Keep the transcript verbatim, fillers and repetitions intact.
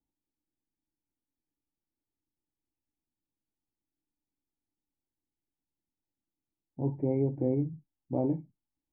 Ok, ok, vale.